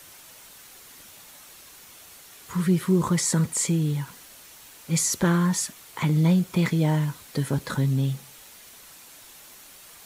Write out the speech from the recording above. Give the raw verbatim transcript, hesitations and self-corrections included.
Pouvez-vous ressentir l'espace à l'intérieur de votre nez?